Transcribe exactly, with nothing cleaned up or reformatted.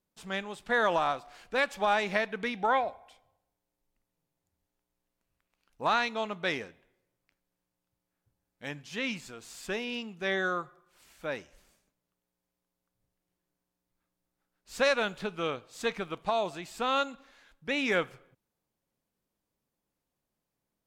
This man was paralyzed. That's why he had to be brought. Lying on a bed. And Jesus, seeing their faith, said unto the sick of the palsy, Son, be of